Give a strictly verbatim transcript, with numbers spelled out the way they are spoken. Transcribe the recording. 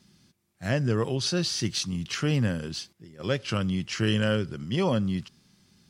And there are also six neutrinos, the electron neutrino, the muon neutrino,